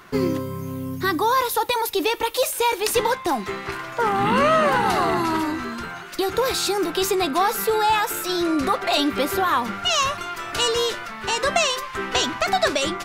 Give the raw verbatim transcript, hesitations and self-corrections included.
Hum, agora só temos que ver pra que serve esse botão. Oh. Eu tô achando que esse negócio é assim, do bem, pessoal. É, ele é do bem. Bem, tá tudo bem.